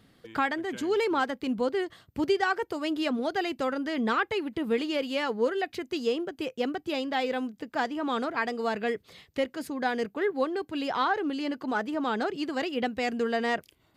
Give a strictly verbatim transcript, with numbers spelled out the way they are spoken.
கடந்த ஜூலை மாதத்தின் போது புதிதாக துவங்கிய மோதலை தொடர்ந்து நாட்டை விட்டு வெளியேறிய ஒரு லட்சத்தி எண்பத்தி எண்பத்தி ஐந்தாயிரத்துக்கு அதிகமானோர் அடங்குவார்கள். தெற்கு சூடானிற்குள் ஒன்று புள்ளி ஆறு மில்லியனுக்கும் அதிகமானோர் இதுவரை இடம்பெயர்ந்துள்ளனர்.